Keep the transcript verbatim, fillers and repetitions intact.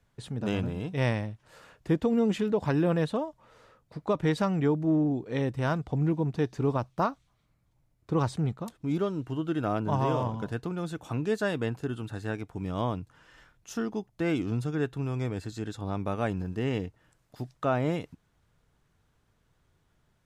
했습니다. 네네. 예. 대통령실도 관련해서 국가 배상 여부에 대한 법률 검토에 들어갔다? 들어갔습니까? 뭐 이런 보도들이 나왔는데요. 아. 그러니까 대통령실 관계자의 멘트를 좀 자세하게 보면 출국 때 윤석열 대통령의 메시지를 전한 바가 있는데 국가의